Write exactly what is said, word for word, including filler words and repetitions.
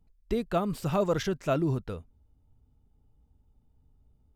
ते काम सहा वर्ष चालू होतं.